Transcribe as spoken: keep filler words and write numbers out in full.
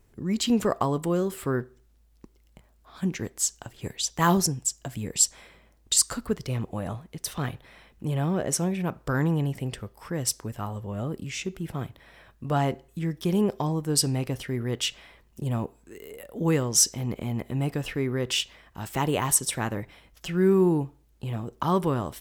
reaching for olive oil for hundreds of years, thousands of years. Just cook with the damn oil. It's fine. You know, as long as you're not burning anything to a crisp with olive oil, you should be fine. But you're getting all of those omega three rich, you know, oils and, and omega three rich uh, fatty acids rather through, you know, olive oil,